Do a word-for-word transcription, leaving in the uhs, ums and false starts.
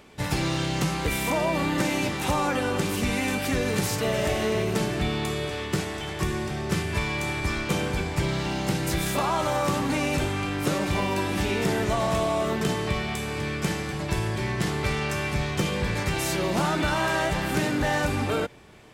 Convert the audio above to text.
If only part of you could stay to follow me the whole year long, so I might remember.